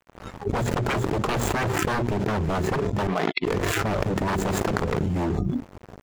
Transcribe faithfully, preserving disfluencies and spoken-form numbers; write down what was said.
Because because because such some people visit, they might be extra enthusiastic about you.